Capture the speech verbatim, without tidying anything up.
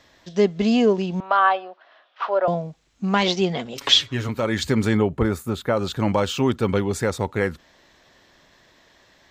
de abril e maio foram mais dinâmicos. E a juntar isto temos ainda o preço das casas que não baixou e também o acesso ao crédito.